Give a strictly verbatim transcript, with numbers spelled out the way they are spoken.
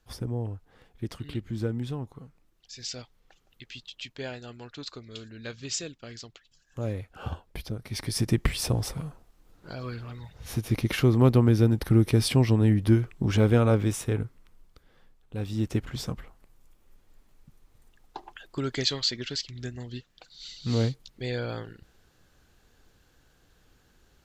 forcément les trucs mmh. les plus amusants, quoi. C'est ça. Et puis tu, tu perds énormément de choses comme euh, le lave-vaisselle par exemple. Ouais. Oh, putain, qu'est-ce que c'était puissant ça. Ah ouais, vraiment. C'était quelque chose. Moi, dans mes années de colocation, j'en ai eu deux où j'avais un lave-vaisselle. La vie était plus simple. La colocation, c'est quelque chose qui me donne envie. Ouais. Mais euh...